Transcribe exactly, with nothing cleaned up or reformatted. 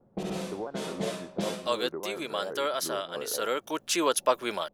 अगं ती विमानतळ असा आणि सरळ कोच्ची वचपाक विमान.